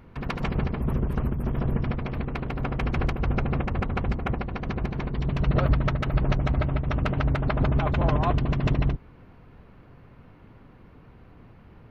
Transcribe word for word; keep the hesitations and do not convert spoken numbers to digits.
How far off?